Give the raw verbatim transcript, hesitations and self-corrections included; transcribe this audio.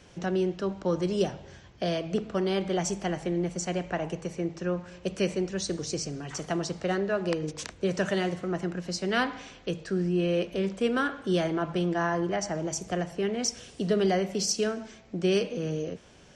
El ayuntamiento podría eh, disponer de las instalaciones necesarias para que este centro, este centro se pusiese en marcha. Estamos esperando a que el director general de formación profesional estudie el tema y además venga a Águilas a ver las instalaciones y tome la decisión de eh,